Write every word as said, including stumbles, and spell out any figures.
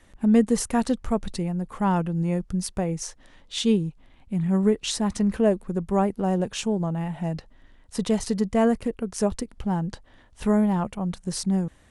Amid the scattered property and the crowd in the open space, she, in her rich satin cloak with a bright lilac shawl on her head, suggested a delicate exotic plant thrown out onto the snow.